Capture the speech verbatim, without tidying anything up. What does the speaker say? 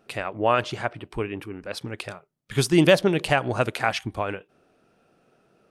account, why aren't you happy to put it into an investment account? Because the investment account will have a cash component.